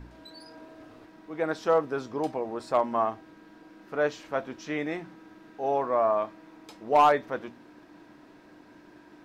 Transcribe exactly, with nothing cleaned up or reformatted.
We're going to serve this grouper with some uh, fresh fettuccine or uh, white fettuccine.